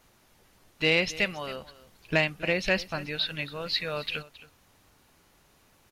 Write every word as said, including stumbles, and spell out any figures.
De este modo, la empresa expandió su negocio a otros mercados.